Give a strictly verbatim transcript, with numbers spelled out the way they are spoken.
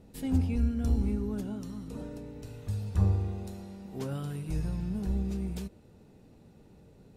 Think you know me well. Well, you don't know me.